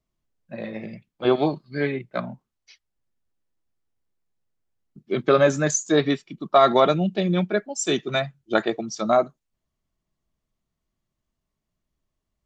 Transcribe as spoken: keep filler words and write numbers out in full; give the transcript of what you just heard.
É, eu vou ver então. Pelo menos nesse serviço que tu tá agora, não tem nenhum preconceito, né? Já que é comissionado.